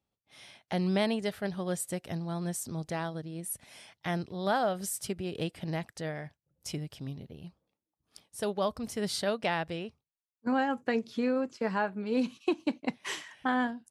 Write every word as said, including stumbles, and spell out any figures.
and many different holistic and wellness modalities, and loves to be a connector to the community. So welcome to the show, Gabby. Well, thank you to have me. uh.